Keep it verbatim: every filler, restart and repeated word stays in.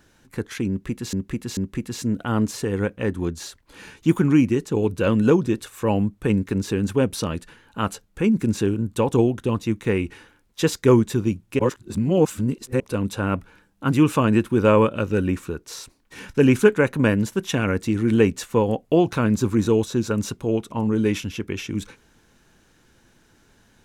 Katrine Peterson, Peterson, Peterson and Sarah Edwards. You can read it or download it from Pain Concern's website at pain concern dot org dot U K. Just go to the Get More Step Down tab and you'll find it with our other leaflets. The leaflet recommends the charity Relate for all kinds of resources and support on relationship issues.